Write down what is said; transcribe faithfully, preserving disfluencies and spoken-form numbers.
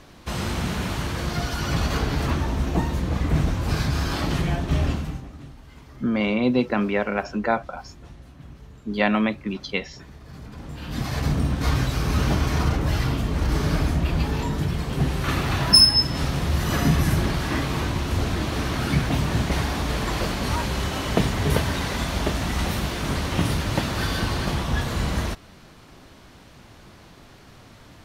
Me he de cambiar las gafas. Ya no me clichés.